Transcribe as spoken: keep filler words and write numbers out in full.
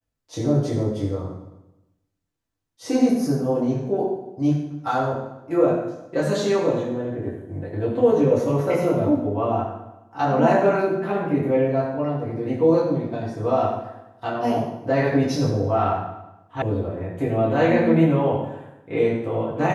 違う違う違う。私立のにこ、に、あの、要は、優しいヨガを順番に受けてるんだけど、当時はそのふたつの学校は、あの、ライバル関係と言われる学校なんだけど、理工学部に関しては、あの、はい、大学いちの方が、はい、当時はね、っていうのは、大学にの、えっと、大